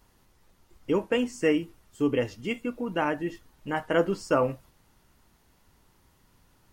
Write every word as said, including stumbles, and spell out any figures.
Eu pensei sobre as dificuldades na tradução.